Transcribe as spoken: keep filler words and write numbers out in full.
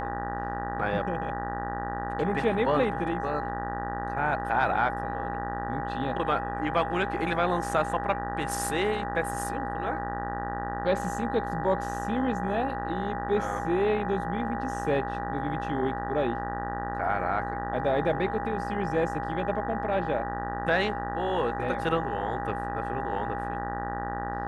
Na época. Eu não tinha nem Play três. Caraca, mano. Não tinha. E o bagulho é que ele vai lançar só pra P C e P S cinco, né? P S cinco, Xbox Series, né? E P C ah. em dois mil e vinte e sete, dois mil e vinte e oito, por aí. Caraca. Ainda, ainda bem que eu tenho o Series S aqui, vai dar pra comprar já. Tem? Pô, Tem. tá tirando onda, tá tirando onda, filho.